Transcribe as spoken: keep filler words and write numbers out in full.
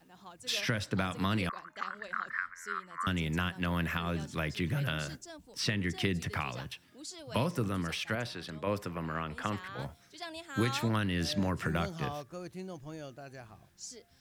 stressed about money money and not knowing how like you're gonna send your kid to college. Both of them are stresses and both of them are uncomfortable. Which one is more productive?